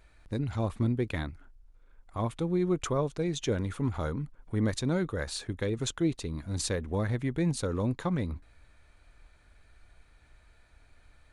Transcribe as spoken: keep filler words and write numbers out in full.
Then Halfman began. After we were twelve days' journey from home, we met an ogress who gave us greeting and said, "Why have you been so long coming?"